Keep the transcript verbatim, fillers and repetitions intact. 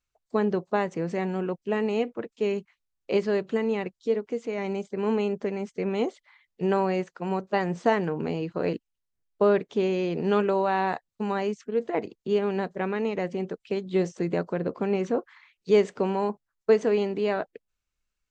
cuando pase, o sea, no lo planeé porque eso de planear quiero que sea en este momento, en este mes, no es como tan sano, me dijo él, porque no lo va como a disfrutar. Y de una otra manera siento que yo estoy de acuerdo con eso y es como, pues hoy en día